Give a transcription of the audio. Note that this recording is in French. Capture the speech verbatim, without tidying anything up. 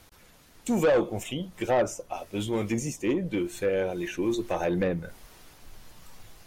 Tout va au conflit grâce à besoin d'exister, de faire les choses par elle-même.